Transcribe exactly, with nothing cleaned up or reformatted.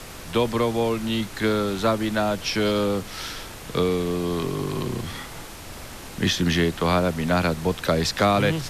dobrovoľník zavináč e, myslím, že je to harabinahrad bodka es ká, ale mm.